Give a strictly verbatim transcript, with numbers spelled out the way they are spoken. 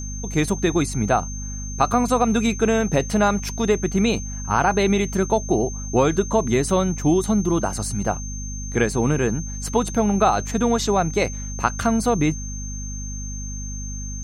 계속되고 있습니다. 박항서 감독이 이끄는 베트남 축구대표팀이 아랍에미리트를 꺾고 월드컵 예선 조선두로 나섰습니다. 그래서 오늘은 스포츠평론가 최동호 씨와 함께 박항서 매...